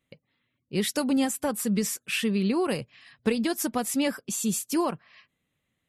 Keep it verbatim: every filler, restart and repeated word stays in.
И чтобы не остаться без шевелюры, придется под смех сестер